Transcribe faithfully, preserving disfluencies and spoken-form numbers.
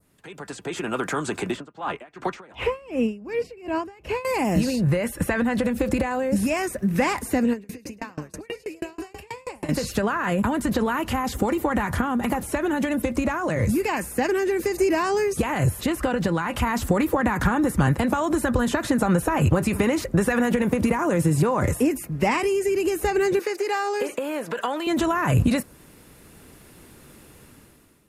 Paid participation and other terms and conditions apply. Actor portrayal. Hey, where did you get all that cash? You mean this seven hundred fifty dollars? Yes, that seven hundred fifty dollars. Where did you get all that cash? Since it's July, I went to July Cash forty-four dot com and got seven hundred fifty dollars. You got seven hundred fifty dollars? Yes. Just go to July Cash forty-four dot com this month and follow the simple instructions on the site. Once you finish, the seven hundred fifty dollars is yours. It's that easy to get seven hundred fifty dollars? It is, but only in July. You just...